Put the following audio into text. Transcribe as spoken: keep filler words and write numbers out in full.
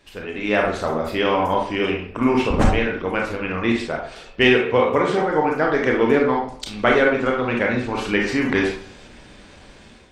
hostelería, restauración, ocio, incluso también el comercio minorista. Pero por, por eso es recomendable que el gobierno vaya arbitrando mecanismos flexibles